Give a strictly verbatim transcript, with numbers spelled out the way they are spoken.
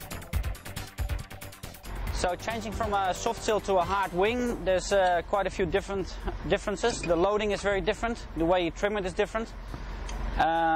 So changing from a soft sail to a hard wing, there's uh, quite a few different differences. The loading is very different, the way you trim it is different. Uh,